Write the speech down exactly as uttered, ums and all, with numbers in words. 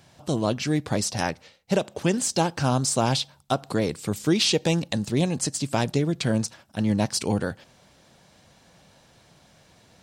the luxury price tag. Hit up quince.com slash upgrade for free shipping and three sixty-five day returns on your next order.